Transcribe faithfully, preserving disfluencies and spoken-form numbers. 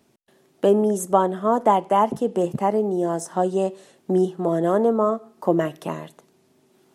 به میزبانها در درک بهتر نیازهای میهمانان ما کمک کرد.